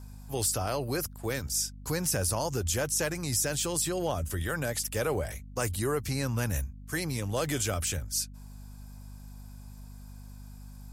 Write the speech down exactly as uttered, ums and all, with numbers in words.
style with Quince. Quince has all the jet-setting essentials you'll want for your next getaway, like European linen, premium luggage options,